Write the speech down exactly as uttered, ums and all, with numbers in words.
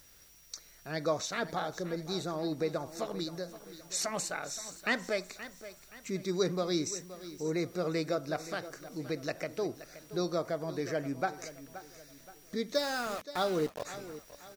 Un gars sympa, comme elles disent en haut, bédant formide, sans sas, impec. Tu tu vois, Maurice, ou les peurs les gars de la fac, ou bé de la cato, nos gars qui avons déjà lu bac. Putain, ah ouais,